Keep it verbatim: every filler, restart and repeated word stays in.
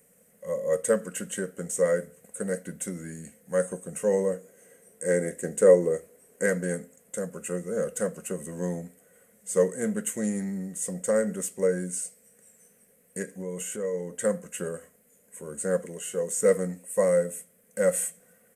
a temperature chip inside connected to the microcontroller, and it can tell the ambient temperature, the uh, temperature of the room. So in between some time displays, it will show temperature. For example, it'll show seven five F